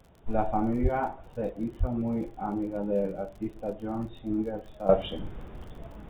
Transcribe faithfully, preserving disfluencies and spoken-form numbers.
La familia se hizo muy amiga del artista John Singer Sargent.